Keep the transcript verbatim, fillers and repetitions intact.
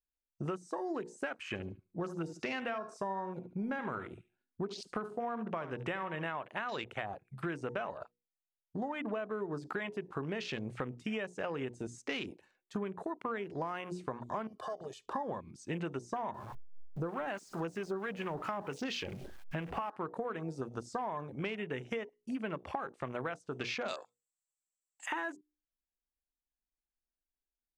The sole exception was the standout song Memory, which is performed by the down-and-out alley cat, Grizabella. Lloyd Webber was granted permission from T S Eliot's estate to incorporate lines from unpublished poems into the song. The rest was his original composition, and pop recordings of the song made it a hit even apart from the rest of the show. As